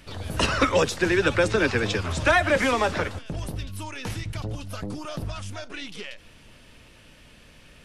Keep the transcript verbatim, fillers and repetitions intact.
Hoćete li vi da prestanete večeras? Šta je bre bilo, mater?